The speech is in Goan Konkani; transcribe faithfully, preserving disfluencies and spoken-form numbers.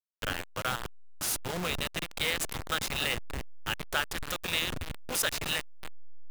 ड्रायव्हरान स म्हयने तरी केंस धुवूंक नाशिल्ले आनी ताचे तकलेर मूस आशिल्ले.